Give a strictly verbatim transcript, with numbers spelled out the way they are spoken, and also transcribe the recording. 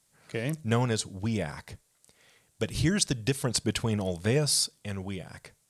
okay, known as WEAC. But here's the difference between Ulvaeus and WEAC.